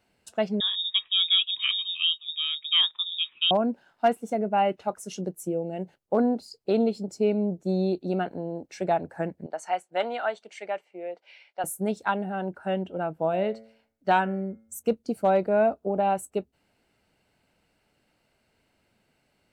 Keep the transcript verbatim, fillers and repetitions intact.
sprechen häuslicher Gewalt, toxische Beziehungen und ähnlichen Themen, die jemanden triggern könnten. Das heißt, wenn ihr euch getriggert fühlt, das nicht anhören könnt oder wollt, dann skippt die Folge oder skippt